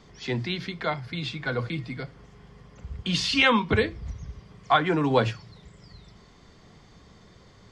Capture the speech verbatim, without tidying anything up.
científica, física, logística, y siempre había un uruguayo.